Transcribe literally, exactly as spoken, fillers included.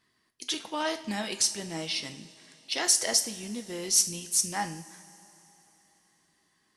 It required no explanation, just as the universe needs none